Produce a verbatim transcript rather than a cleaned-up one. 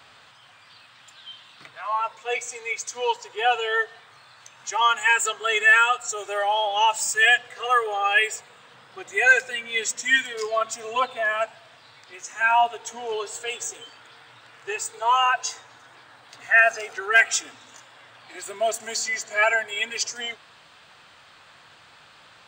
Now I'm placing these tools together. John has them laid out so they're all offset color-wise. But the other thing is too that we want you to look at is how the tool is facing. This notch has a direction. It is the most misused pattern in the industry.